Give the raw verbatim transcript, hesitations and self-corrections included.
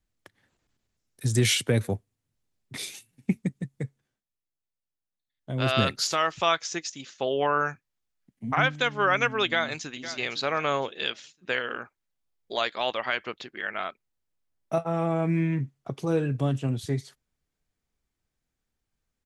It's disrespectful. Uh, Star Fox sixty-four. I've never, I never really got into these games. I don't know if they're like all they're hyped up to be or not. Um, I played it a bunch on the sixty.